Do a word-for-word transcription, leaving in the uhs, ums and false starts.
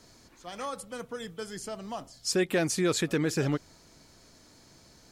Sé que han sido siete meses de muy